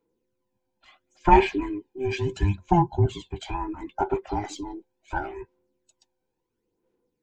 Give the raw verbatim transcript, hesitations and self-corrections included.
Freshmen usually take four courses per term and upperclassmen five.